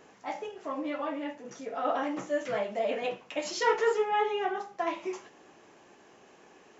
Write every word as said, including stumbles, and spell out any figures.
I think from here on we have to keep our answers like direct cause we're running out of time